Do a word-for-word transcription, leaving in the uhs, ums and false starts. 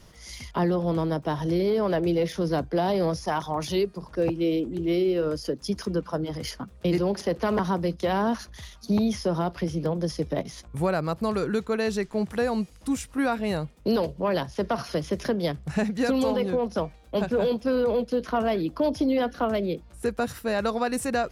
Alors on en a parlé, on a mis les choses à plat et on s'est arrangé pour qu'il ait, il ait euh, ce titre de premier échevin. Et, et donc c'est Tamara Beccard qui sera présidente de C P S. Voilà, maintenant le, le collège est complet, on ne touche plus à rien. Non, voilà, c'est parfait, c'est très bien. bien Tout le monde mieux. est content. On peut, on peut, on peut travailler, continuer à travailler. C'est parfait. Alors on va laisser la